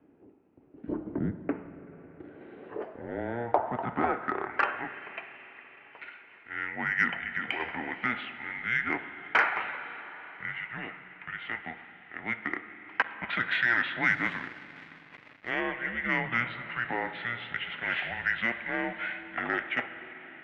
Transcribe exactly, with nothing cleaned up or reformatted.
Put the back on. And what you get, you get what I'm doing with this. And there you go. There's your drum. Pretty simple. I like that. Looks like Santa's sleigh, doesn't it? Uh, here we go. There's the three boxes. We're just gonna glue these up now. And that